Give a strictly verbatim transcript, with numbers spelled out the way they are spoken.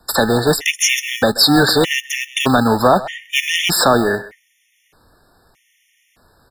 Tavares, battu Ray Romanova et Sawyer.